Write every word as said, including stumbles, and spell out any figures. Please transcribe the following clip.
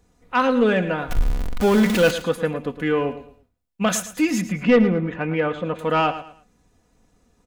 Άλλο ένα πολύ κλασικό θέμα το οποίο μαστίζει την gaming μηχανία όσον αφορά